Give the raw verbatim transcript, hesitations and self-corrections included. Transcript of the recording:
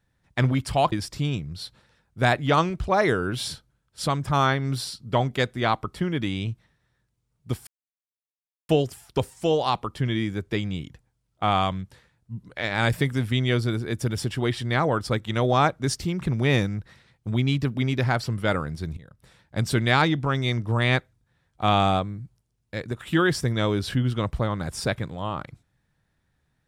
and we talk as teams that young players sometimes don't get the opportunity, the full the full opportunity that they need. Um, and I think that Vigneault's it's in a situation now where it's like, you know what, this team can win. And we need to we need to have some veterans in here. And so now you bring in Grant. Um, the curious thing though is who's going to play on that second line.